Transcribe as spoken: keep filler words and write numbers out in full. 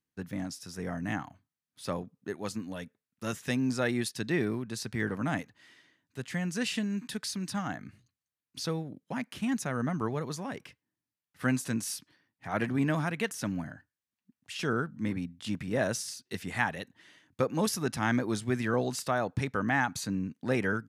advanced as they are now. So it wasn't like the things I used to do disappeared overnight. The transition took some time. So why can't I remember what it was like? For instance, how did we know how to get somewhere? Sure, maybe G P S, if you had it, but most of the time it was with your old-style paper maps and, later,